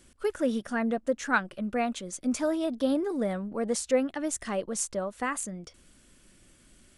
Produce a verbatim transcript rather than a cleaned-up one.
Quickly he climbed up the trunk and branches until he had gained the limb where the string of his kite was still fastened.